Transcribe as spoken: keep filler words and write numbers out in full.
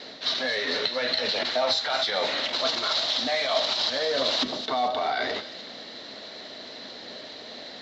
There he is, right there. El Scotcho. What now? Nail. Nail. Popeye.